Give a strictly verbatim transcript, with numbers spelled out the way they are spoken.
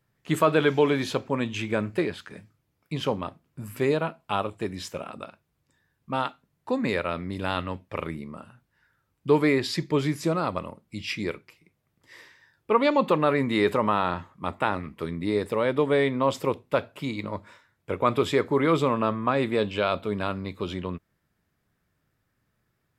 chi fa delle bolle di sapone gigantesche. Insomma, vera arte di strada. Ma com'era Milano prima? Dove si posizionavano i circhi? Proviamo a tornare indietro, ma, ma tanto indietro, è dove il nostro Tacchino, per quanto sia curioso, non ha mai viaggiato in anni così lontani.